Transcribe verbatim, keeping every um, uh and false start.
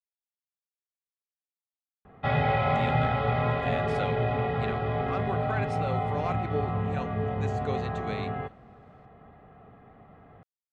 And so, you know, onboard credits, though, for a lot of people, you know, this goes into a